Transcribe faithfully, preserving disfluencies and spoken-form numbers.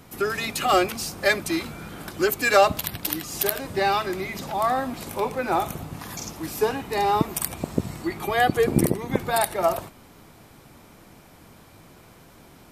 thirty tons empty, lift it up, we set it down, and these arms open up. We set it down, we clamp it, we move it back up.